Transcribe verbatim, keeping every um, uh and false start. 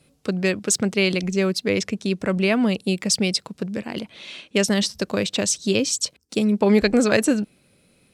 подбир... посмотрели, где у тебя есть какие проблемы, и косметику подбирали. Я знаю, что такое сейчас есть. Я не помню, как называется